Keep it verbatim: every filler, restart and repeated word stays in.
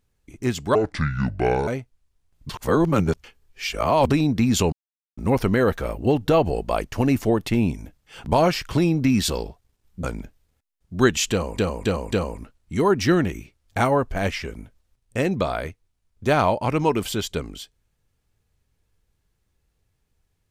is brought to you by Furman. Shaw Clean Diesel North America will double by twenty fourteen. Bosch Clean Diesel. Bridgestone. Don't, don't, don't. Your journey, our passion. And by Dow Automotive Systems.